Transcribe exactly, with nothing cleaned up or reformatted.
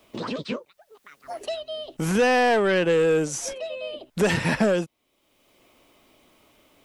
There it is. There's